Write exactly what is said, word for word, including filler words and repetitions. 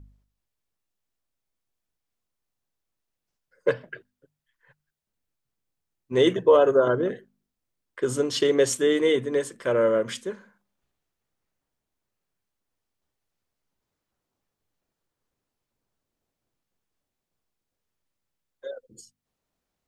Neydi bu arada abi? Kızın şey mesleği neydi? Ne karar vermişti?